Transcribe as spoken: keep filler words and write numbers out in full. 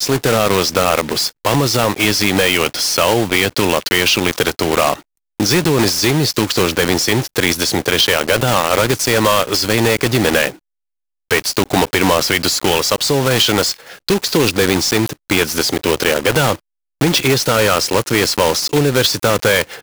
literāros darbus, pamazām iezīmējot savu vietu latviešu literatūrā. Ziedonis dzimis tūkstoš deviņsimt trīsdesmit trešajā gadā Ragaciemā zvejnieka ģimenē. Pēc Tukuma pirmās vidusskolas absolvēšanas tūkstoš deviņsimt piecdesmit otrajā gadā viņš iestājās Latvijas Valsts Universitātē